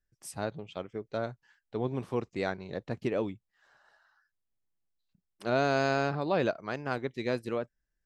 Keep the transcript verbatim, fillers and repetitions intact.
ساعات ومش عارف ايه وبتاع. كنت مدمن فورتي يعني، لعبتها كتير قوي. آه والله لا، مع اني جبت جهاز دلوقتي